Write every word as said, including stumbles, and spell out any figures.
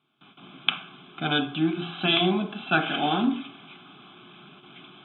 Going to do the same with the second one.